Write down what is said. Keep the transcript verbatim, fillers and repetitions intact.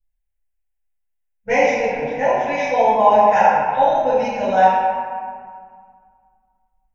Minsken út heel Fryslân nei kamen tolve wiken lang.